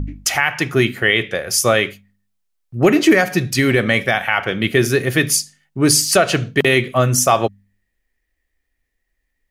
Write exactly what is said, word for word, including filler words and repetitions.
tactically create this? Like, what did you have to do to make that happen? Because if it's it was such a big unsolvable